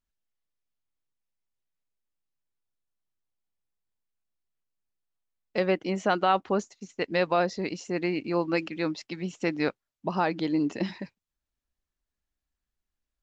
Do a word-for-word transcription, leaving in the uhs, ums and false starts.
Evet, insan daha pozitif hissetmeye başlıyor. İşleri yoluna giriyormuş gibi hissediyor bahar gelince.